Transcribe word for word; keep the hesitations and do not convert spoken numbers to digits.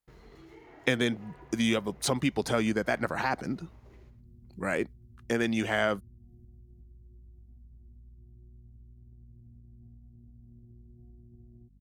And then you have some people tell you that that never happened, right? And then you have